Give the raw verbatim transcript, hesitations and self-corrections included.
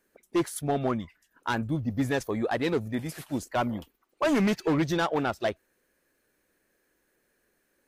take small money and do the business for you. At the end of the day, these people will scam you. When you meet original owners like